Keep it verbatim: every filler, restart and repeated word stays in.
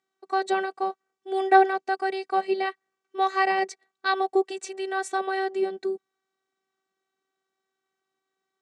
ଜଣକ ମୁଣ୍ଡ ନତ କରି କହିଲା, ମହାରାଜ, ଆମକୁ କିଛି ଦିନ ସମୟ ଦିଅନ୍ତୁ।